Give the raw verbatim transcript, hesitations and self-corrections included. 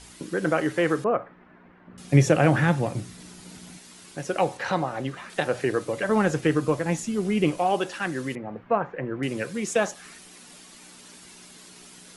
written about your favorite book. And he said, I don't have one. I said, oh, come on, you have to have a favorite book. Everyone has a favorite book. And I see you reading all the time. You're reading on the bus and you're reading at recess.